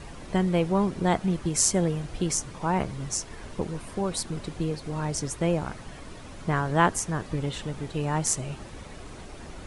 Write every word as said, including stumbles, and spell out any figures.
Then they won't let me be silly in peace and quietness, but will force me to be as wise as they are. Now that's not British liberty, I say.